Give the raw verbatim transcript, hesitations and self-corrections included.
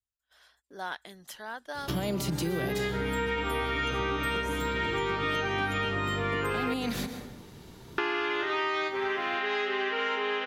La entrada. Time to do it. I mean...